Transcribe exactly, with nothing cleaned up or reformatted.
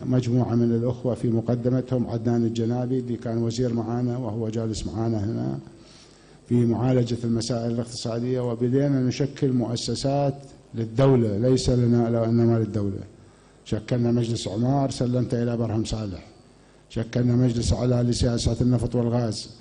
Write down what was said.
مجموعة من الأخوة في مقدمتهم عدنان الجنابي اللي كان وزير معانا وهو جالس معانا هنا في معالجة المسائل الاقتصادية، وبدينا نشكل مؤسسات للدولة ليس لنا وإنما للدولة. شكلنا مجلس عمار سلمته إلى برهم صالح، شكلنا مجلس أعلى لسياسات النفط والغاز